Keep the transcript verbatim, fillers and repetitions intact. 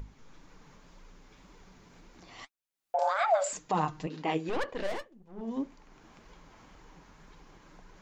Мама с папой дает Red Bull.